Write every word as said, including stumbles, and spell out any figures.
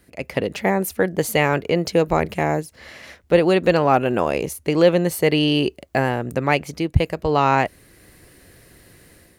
I could have transferred the sound into a podcast, but it would have been a lot of noise. They live in the city. Um, the mics do pick up a lot.